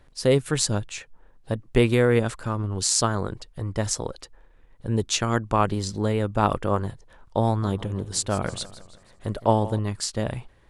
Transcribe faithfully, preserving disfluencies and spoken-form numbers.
Save for such, that big area of common was silent and desolate, and the charred bodies lay about on it all night under the stars, and all the next day.